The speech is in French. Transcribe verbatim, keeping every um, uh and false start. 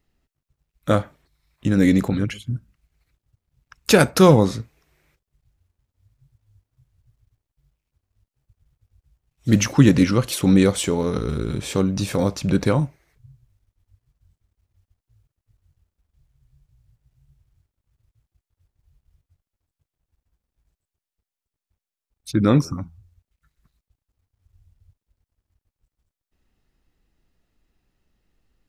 Ah, il en a gagné combien, tu sais? quatorze! Mais du coup, il y a des joueurs qui sont meilleurs sur, euh, sur les différents types de terrain. C'est dingue ça.